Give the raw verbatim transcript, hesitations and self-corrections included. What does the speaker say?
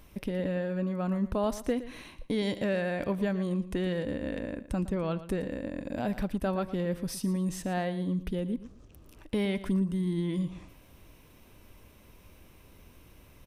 che venivano imposte e eh, ovviamente eh, tante volte eh, capitava che fossimo in sei in piedi e quindi